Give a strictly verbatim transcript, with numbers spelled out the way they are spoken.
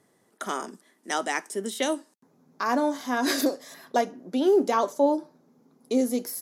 calm. Now back to the show. I don't have, like, being doubtful is ex-